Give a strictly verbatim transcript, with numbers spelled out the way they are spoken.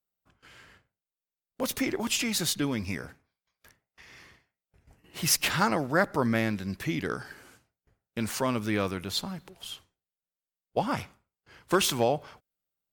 What's Peter, what's Jesus doing here? He's kind of reprimanding Peter in front of the other disciples. Why? First of all,